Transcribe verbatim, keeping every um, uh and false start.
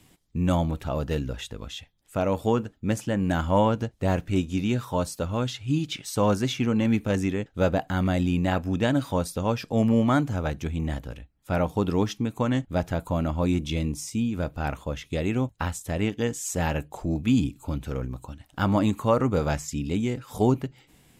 نامتعادل داشته باشه. فراخود مثل نهاد در پیگیری خواسته‌هاش هیچ سازشی رو نمیپذیره و به عملی نبودن خواسته‌هاش عموماً توجهی نداره. فراخود رشد میکنه و تکانه‌های جنسی و پرخاشگری رو از طریق سرکوبی کنترل میکنه، اما این کار رو به وسیله خود